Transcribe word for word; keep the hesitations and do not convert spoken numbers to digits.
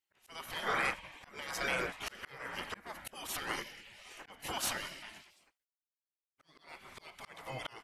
for the family of Nazanin. Of Pulsar. Of Pulsar. I'm going to point of order.